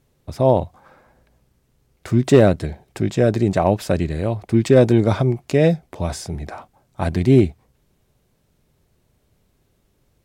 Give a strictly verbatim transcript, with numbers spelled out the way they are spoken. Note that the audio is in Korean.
둘째 아들, 둘째 아들이 이제 아홉 살이래요. 둘째 아들과 함께 보았습니다. 아들이